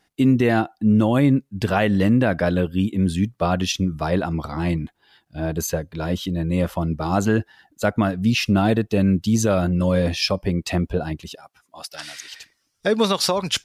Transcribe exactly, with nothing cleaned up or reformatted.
in der neuen Dreiländergalerie im südbadischen Weil am Rhein. Das ist ja gleich in der Nähe von Basel. Sag mal, wie schneidet denn dieser neue Shopping-Tempel eigentlich ab, aus deiner Sicht? Ich muss noch sagen,